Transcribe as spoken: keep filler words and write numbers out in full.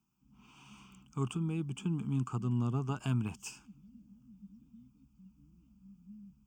Örtünmeyi bütün mümin kadınlara da emret.